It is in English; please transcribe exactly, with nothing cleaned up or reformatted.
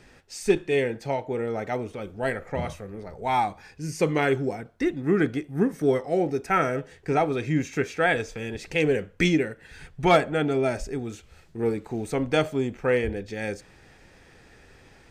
sit there and talk with her like I was like right across from her. It was like, wow, this is somebody who I didn't root to root for all the time because I was a huge Trish Stratus fan and she came in and beat her. But nonetheless, it was really cool. So I'm definitely praying that Jazz